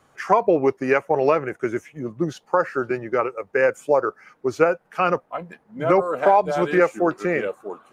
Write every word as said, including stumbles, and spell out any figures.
trouble with the F one eleven because if you lose pressure, then you got a, a bad flutter. Was that kind of I no problems with the F fourteen?